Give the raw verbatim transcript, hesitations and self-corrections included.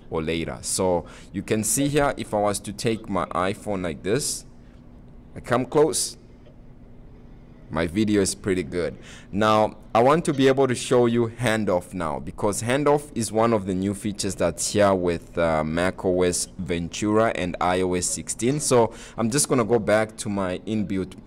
or later. So you can see here, if I was to take my iPhone like this, I come close, my video is pretty good. Now I want to be able to show you handoff now, because handoff is one of the new features that's here with uh, macOS Ventura and i O S sixteen. So I'm just gonna go back to my inbuilt